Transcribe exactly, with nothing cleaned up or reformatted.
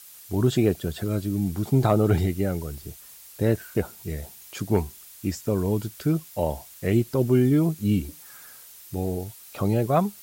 모르시겠죠? 제가 지금 무슨 단어를 얘기한 건지. death, 예, 죽음. is the road to a, A W E. 뭐 경외감,